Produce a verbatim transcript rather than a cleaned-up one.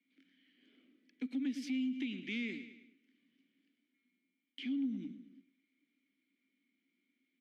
eu comecei a entender que eu não,